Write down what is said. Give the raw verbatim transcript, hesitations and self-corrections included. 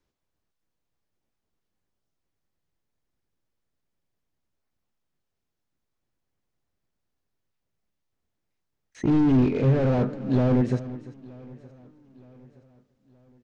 Sí, es verdad, la valorización